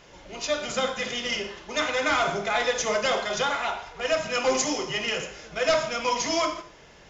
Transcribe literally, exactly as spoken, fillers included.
ونشد وزاره الداخليه، ونحن نعرفوا كعائلات شهداء وكجرحى ملفنا موجود يا ناس، ملفنا موجود